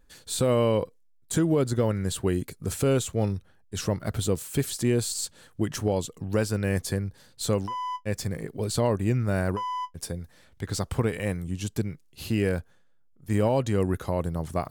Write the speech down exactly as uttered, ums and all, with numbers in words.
So two words are going in this week. The first one is from episode fiftieth, which was resonating. So resonating, it, well, it's already in there, resonating, because I put it in. You just didn't hear the audio recording of that